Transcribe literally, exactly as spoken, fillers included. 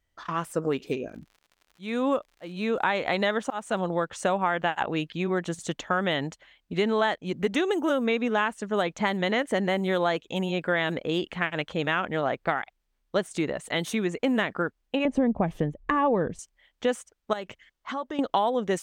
possibly can. You, you, I, I never saw someone work so hard that week. You were just determined. You didn't let you, the doom and gloom maybe lasted for like ten minutes. And then you're like Enneagram eight kind of came out and you're like, all right, let's do this. And she was in that group answering questions, hours, just like helping all of this